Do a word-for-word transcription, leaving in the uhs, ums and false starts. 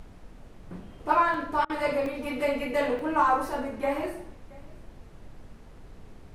طبعا الطعم ده جميل جدا جدا لكل عروسه بتجهز.